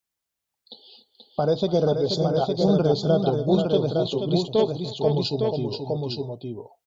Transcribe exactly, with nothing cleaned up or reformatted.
Parece que representa un retrato busto de Jesucristo como su motivo. Como su motivo.